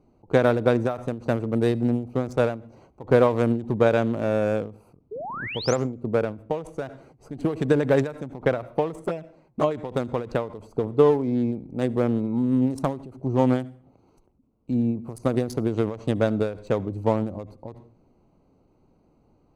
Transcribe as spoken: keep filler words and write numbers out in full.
pokera, legalizacja. Myślałem, że będę jedynym influencerem pokerowym, youtuberem, e, pokerowym youtuberem w Polsce. Skończyło się delegalizacją pokera w Polsce, no i potem poleciało to wszystko w dół i, no i byłem niesamowicie wkurzony i postanowiłem sobie, że właśnie będę chciał być wolny od, od